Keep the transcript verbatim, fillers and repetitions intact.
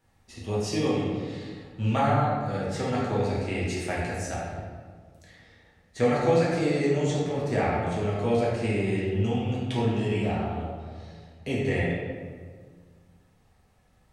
situazioni, ma eh, c'è una cosa che ci fa incazzare, c'è una cosa che non sopportiamo, c'è una cosa che non tolleriamo, ed è